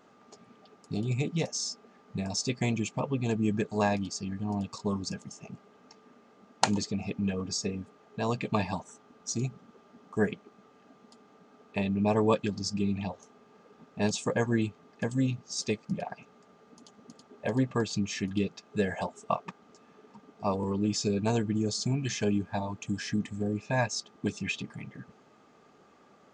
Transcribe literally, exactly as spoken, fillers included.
and you hit yes. Now Stick Ranger is probably going to be a bit laggy, so you're going to want to close everything. I'm just going to hit no to save. Now look at my health. See? Great. And no matter what, you'll just gain health. And it's for every every stick guy. Every person should get their health up. I will release another video soon to show you how to shoot very fast with your Stick Ranger.